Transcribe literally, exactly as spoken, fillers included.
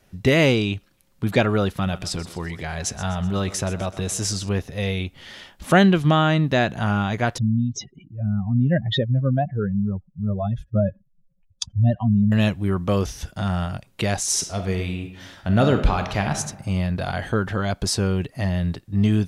Today, we've got a really fun episode for you guys. I'm really excited about this. This is with a friend of mine that uh, I got to meet uh, on the internet. Actually, I've never met her in real real life, but met on the internet. We were both uh, guests of a another podcast, and I heard her episode and knew